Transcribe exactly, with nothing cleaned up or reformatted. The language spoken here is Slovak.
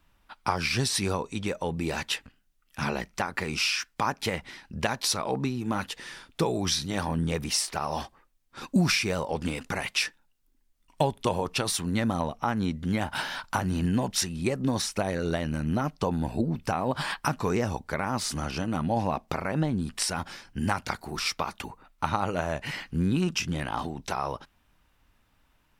a že si ho ide objať. Ale takej špate dať sa objímať, to už z neho nevystalo. Ušiel od nej preč. Od toho času nemal ani dňa, ani noci, jednostaj len na tom hútal, ako jeho krásna žena mohla premeniť sa na takú špatu. Ale nič nenahútal.